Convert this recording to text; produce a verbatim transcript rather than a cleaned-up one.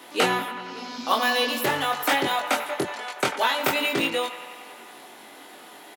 Yeah, all my ladies stand up, stand up. Wine for the video.